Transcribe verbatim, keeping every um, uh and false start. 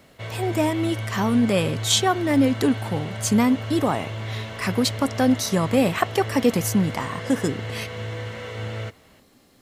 팬데믹 가운데 취업난을 뚫고 지난 일월 가고 싶었던 기업에 합격하게 됐습니다. 흐흐.